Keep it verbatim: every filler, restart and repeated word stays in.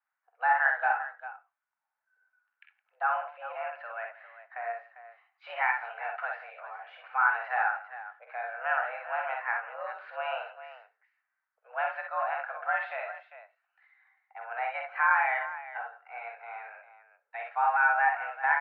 let her go. Don't feed into it, because she has some good pussy, or she's fine as hell. Because remember, these women have mood swings, whimsical and capricious. And when they get tired of, and, and they fall out of that infatuation,